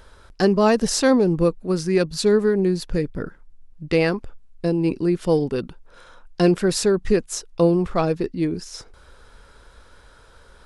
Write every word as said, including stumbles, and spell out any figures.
And by the sermon book was the Observer newspaper, damp and neatly folded, and for Sir Pitt's own private use.